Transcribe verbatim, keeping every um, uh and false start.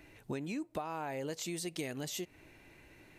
When you buy, let's use again, let's just